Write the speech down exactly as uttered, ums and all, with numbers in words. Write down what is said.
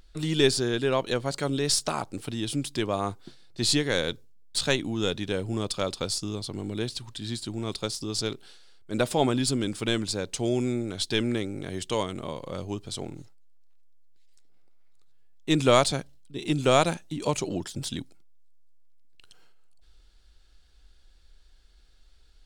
Lige læse lidt op. Jeg vil faktisk gerne læse starten, fordi jeg synes, det var det er cirka tre ud af de der et hundrede og treoghalvtreds sider, så man må læse de sidste et hundrede og tres sider selv. Men der får man ligesom en fornemmelse af tonen, af stemningen, af historien og af hovedpersonen. En lørdag, en lørdag i Otto Olsens liv.